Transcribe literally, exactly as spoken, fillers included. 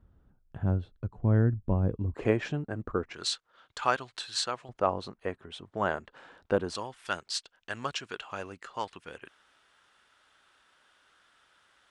has acquired by location and purchase title to several thousand acres of land that is all fenced and much of it highly cultivated.